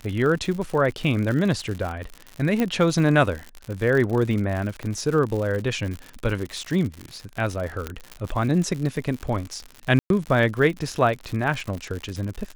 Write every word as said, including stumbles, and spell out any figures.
A year or two before I came, their minister died, and they had chosen another, a very worthy man of considerable erudition, but of extreme views, as I heard, upon insignificant points, and moved by a great dislike to national churches and epiphanies.